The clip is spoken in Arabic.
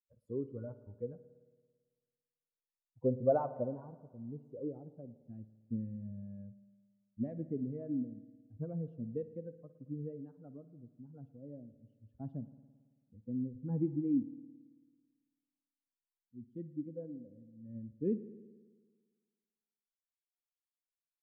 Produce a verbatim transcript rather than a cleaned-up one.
صوت ولف وكده. كنت بلعب كمان، عارفه كان نفسي قوي، عارفه بتاعت آه، لعبه اللي هي ال- شبه الشداد كده، تحط فيه زي نحله برضه، بس نحله شويه مش مش خشب، كان اسمها بي بليد. بتشد كده ال- ال- الخيط.